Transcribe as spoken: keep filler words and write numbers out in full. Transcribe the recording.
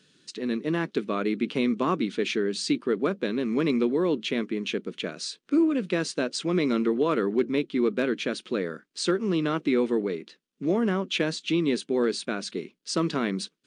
in an inactive body became Bobby Fischer's secret weapon in winning the World Championship of Chess. Who would have guessed that swimming underwater would make you a better chess player? Certainly not the overweight, worn-out chess genius Boris Spassky. Sometimes,